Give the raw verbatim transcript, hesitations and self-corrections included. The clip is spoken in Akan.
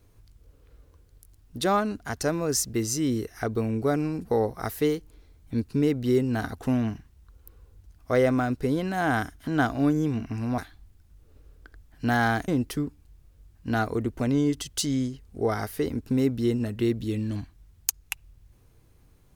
John Atta Mills bezii abangua no wɔ afe mpem abien na akron. Ɔyɛ mampanyin a na onyim nhoma. Na ntu na odipɔni tutii wɔ afe mpem abien na duabien no.